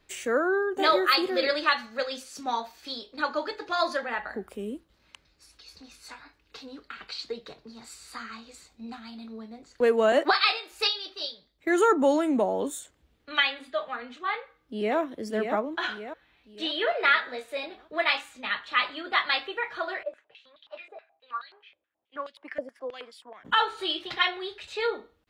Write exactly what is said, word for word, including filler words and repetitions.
Sure that No, your feet I are... literally have really small feet. Now go get the balls or whatever. Okay. Excuse me, sir. Can you actually get me a size nine in women's? Wait, what? What? I didn't say anything. Here's our bowling balls. Mine's the orange one? Yeah. Is there yeah. a problem? Uh, yeah. yeah. Do you not listen when I Snapchat you that my favorite color is pink? It isn't orange? No, it's because it's the lightest one. Oh, so you think I'm weak too?